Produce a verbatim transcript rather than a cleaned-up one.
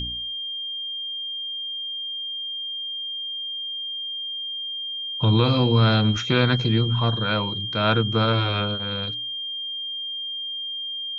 والله هو المشكلة هناك اليوم حر أوي، أنت عارف بقى.